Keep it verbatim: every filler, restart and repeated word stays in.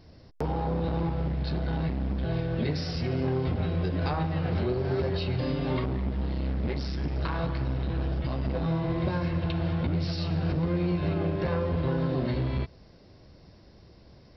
Tonight, miss you more than I will let you know. Miss the alcohol on your back. Miss you breathing down my neck.